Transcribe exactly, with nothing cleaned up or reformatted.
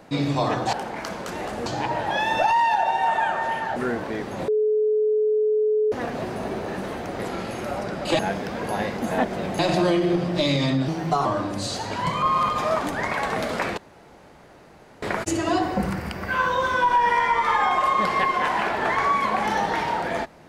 Heart. Catherine Ann Barnes. Come up.